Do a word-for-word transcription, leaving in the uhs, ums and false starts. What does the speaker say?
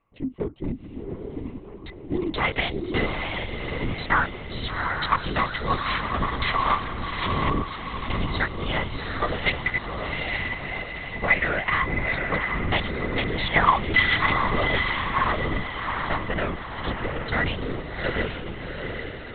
two fourteen. Type in. Start. Talking about to certain yes. Writer at. Making making still. Something of starting.